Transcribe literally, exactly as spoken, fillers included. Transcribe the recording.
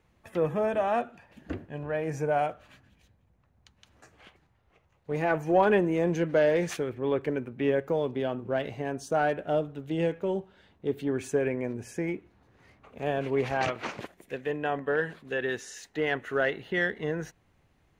the hood up and raise it up. We have one in the engine bay, so if we're looking at the vehicle, it would be on the right-hand side of the vehicle if you were sitting in the seat. And we have the V I N number that is stamped right here in.